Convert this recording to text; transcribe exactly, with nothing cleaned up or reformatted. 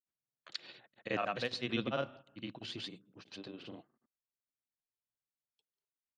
Eta beste irudimen bat ikusi uste duzu.